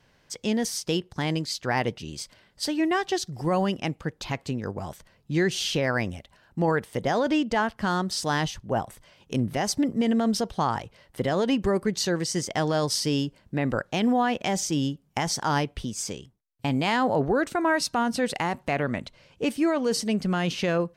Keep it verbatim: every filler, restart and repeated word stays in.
in estate planning strategies. So you're not just growing and protecting your wealth, you're sharing it. More at fidelity.com slash wealth. Investment minimums apply. Fidelity Brokerage Services, L L C, member N Y S E, S I P C. And now a word from our sponsors at Betterment. If you're listening to my show,